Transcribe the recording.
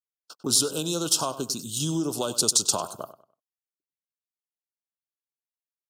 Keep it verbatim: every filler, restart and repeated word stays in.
Was there any other topic that you would have liked us to talk about?